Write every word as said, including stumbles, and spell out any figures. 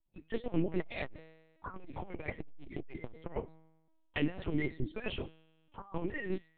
just on one half. I'm going back to the throat. And that's what makes him special. The problem is,